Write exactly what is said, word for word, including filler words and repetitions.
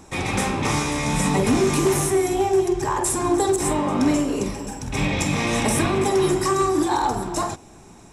And you keep saying you got something for me, something you call love.